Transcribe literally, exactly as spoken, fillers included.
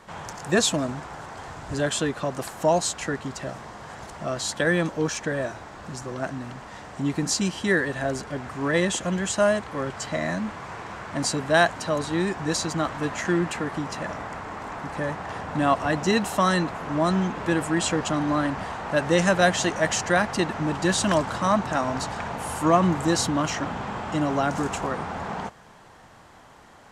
This one is actually called the false turkey tail. Uh, Stereum ostrea is the Latin name. And you can see here it has a grayish underside or a tan, and so that tells you this is not the true turkey tail. Okay. Now I did find one bit of research online that they have actually extracted medicinal compounds from this mushroom in a laboratory.